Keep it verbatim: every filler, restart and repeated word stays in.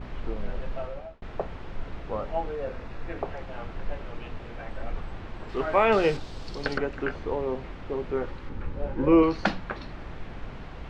What? So finally, when you get this oil filter loose,